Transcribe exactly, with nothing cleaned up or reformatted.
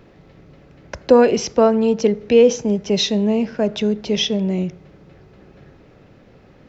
кто исполнитель песни тишины хочу тишины